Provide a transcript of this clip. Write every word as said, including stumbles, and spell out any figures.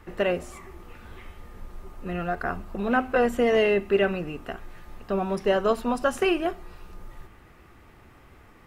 tres. Miren acá, como una especie de piramidita. Tomamos de a dos mostacillas